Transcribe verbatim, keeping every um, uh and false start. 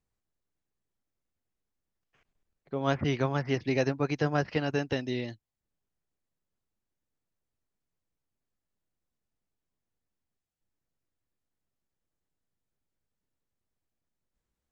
¿Cómo así? ¿Cómo así? Explícate un poquito más que no te entendí bien.